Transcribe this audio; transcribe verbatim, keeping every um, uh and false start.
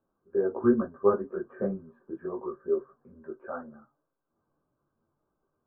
The agreement radically changed the geography of Indochina.